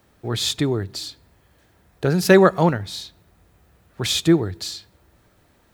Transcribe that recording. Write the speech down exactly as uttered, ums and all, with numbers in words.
We're stewards. It doesn't say we're owners. We're stewards.